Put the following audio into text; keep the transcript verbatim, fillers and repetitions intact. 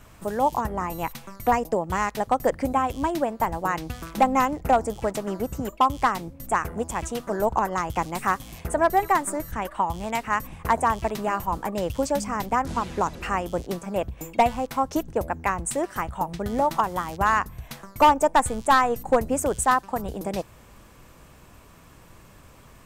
บนโลกออนไลน์เนี่ยใกล้ตัวมากแล้วก็เกิดขึ้นได้ไม่เว้นแต่ละวันดังนั้นเราจึงควรจะมีวิธีป้องกันจากมิจฉาชีพบนโลกออนไลน์กันนะคะสำหรับเรื่องการซื้อขายของเนี่ยนะคะอาจารย์ปริญญาหอมอเนกผู้เชี่ยวชาญด้านความปลอดภัยบนอินเทอร์เน็ตได้ให้ข้อคิดเกี่ยวกับการซื้อขายของบนโลกออนไลน์ว่าก่อนจะตัดสินใจควรพิสูจน์ทราบคนในอินเทอร์เน็ต